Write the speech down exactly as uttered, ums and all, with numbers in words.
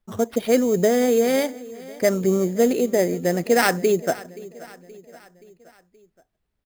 خطي حلو ده، يا كان بالنسبة لي ايه ده ده انا كده عديت بقى.